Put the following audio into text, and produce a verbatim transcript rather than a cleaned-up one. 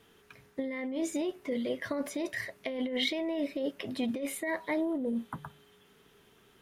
La musique de l'écran titre est le générique du dessin animé.